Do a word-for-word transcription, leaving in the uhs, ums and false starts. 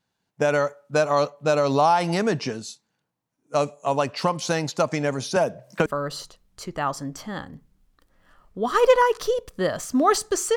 that are that are that are lying images of, of like Trump saying stuff he never said. First, two thousand ten. Why did I keep this? More specific.